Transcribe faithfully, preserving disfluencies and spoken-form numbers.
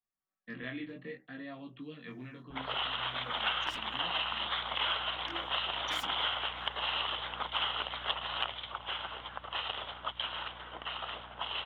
Errealitate areagotua eguneroko